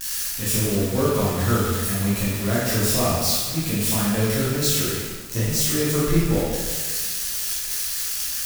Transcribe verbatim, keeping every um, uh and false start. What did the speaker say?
If it will work on her and we can correct her thoughts, we can find out her history, the history of her people.